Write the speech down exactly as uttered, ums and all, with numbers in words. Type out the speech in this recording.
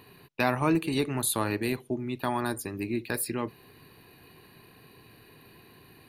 در حالی که یک مصاحبه خوب می تواند زندگی کسی را